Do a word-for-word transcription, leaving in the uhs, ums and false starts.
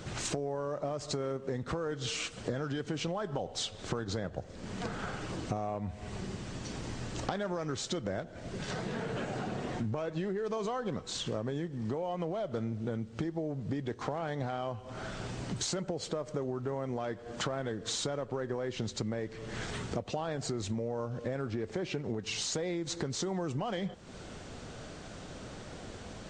for us to encourage energy-efficient light bulbs, for example. Um, I never understood that. But you hear those arguments. I mean, you can go on the web and, and people will be decrying how simple stuff that we're doing, like trying to set up regulations to make appliances more energy efficient, which saves consumers money,